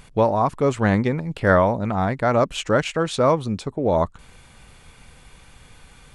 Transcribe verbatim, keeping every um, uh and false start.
Well, off goes Rangan, and Carol and I got up, stretched ourselves, and took a walk.